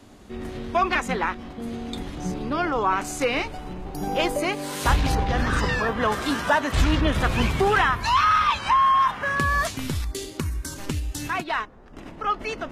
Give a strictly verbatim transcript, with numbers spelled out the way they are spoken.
Póngasela. Si no lo hace, ese va a pisotear nuestro pueblo y va a destruir nuestra cultura. ¡Vaya! Prontito.